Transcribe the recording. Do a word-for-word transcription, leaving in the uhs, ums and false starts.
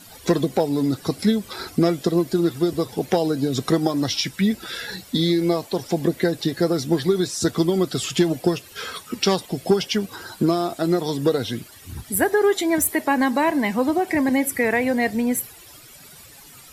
твердопаливних котлів на альтернативних видах опалення, зокрема на щепі і на торфобрикеті, яка дасть можливість зекономити суттєву кошт... частку коштів на енергозбереження. За дорученням Степана Барни, голова Кременецької районної адміністрації